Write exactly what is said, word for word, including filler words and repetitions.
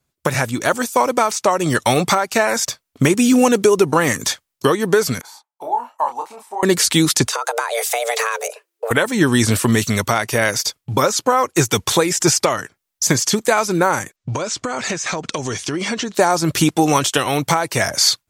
But have you ever thought about starting your own podcast? Maybe you want to build a brand, grow your business, or are looking for an excuse to talk about your favorite hobby. Whatever your reason for making a podcast, Buzzsprout is the place to start. Since two thousand nine, Buzzsprout has helped over three hundred thousand people launch their own podcasts,